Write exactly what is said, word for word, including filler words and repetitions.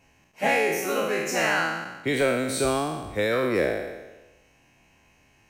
Hey, it's Little Big Town. Here's our new song, Hell Yeah.